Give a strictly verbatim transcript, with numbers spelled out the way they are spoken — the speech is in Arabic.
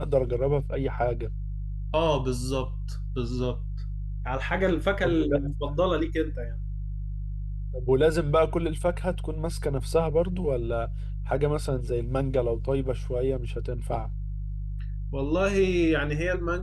اقدر اجربها في اي حاجه. اه بالظبط بالظبط، على الحاجة الفاكهة طب ولا- المفضلة ليك انت يعني. طب ولازم بقى كل الفاكهه تكون ماسكه نفسها برضو، ولا حاجه مثلا زي المانجا لو طيبه شويه مش هتنفع؟ والله يعني هي المانجا